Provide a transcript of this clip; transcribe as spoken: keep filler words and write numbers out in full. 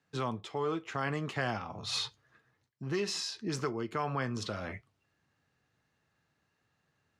is on toilet training cows. This is The Week on Wednesday.